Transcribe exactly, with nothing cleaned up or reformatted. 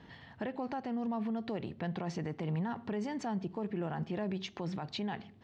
recoltate în urma vânătorii pentru a se determina prezența anticorpilor antirabici post-vaccinali.